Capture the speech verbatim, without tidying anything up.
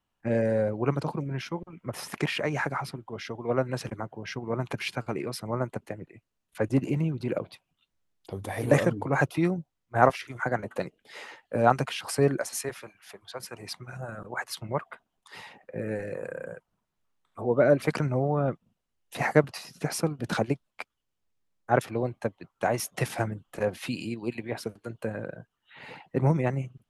آه ولما تخرج من الشغل ما تفتكرش اي حاجه حصلت جوه الشغل، ولا الناس اللي معاك جوه الشغل، ولا انت بتشتغل ايه اصلا، ولا انت بتعمل ايه. فدي الاني ودي الاوتي. طب ده في حلو الاخر قوي. كل واحد فيهم ما يعرفش فيهم حاجه عن التاني. آه عندك الشخصيه الاساسيه في في المسلسل اسمها واحد اسمه مارك. آه هو بقى الفكره ان هو في حاجات بتحصل بتخليك عارف اللي هو انت بت- عايز تفهم انت في ايه وايه اللي بيحصل ده انت. المهم يعني